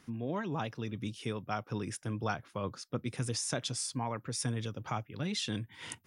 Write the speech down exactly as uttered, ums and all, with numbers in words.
more likely to be killed by police than Black folks, but because there's such a smaller percentage of the population,